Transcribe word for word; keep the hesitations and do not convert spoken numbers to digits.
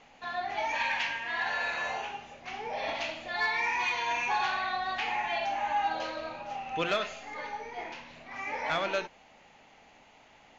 Pulos. Ah, wala.